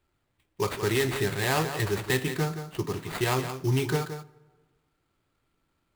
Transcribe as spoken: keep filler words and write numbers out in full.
L'experiència real és estètica, superficial, única.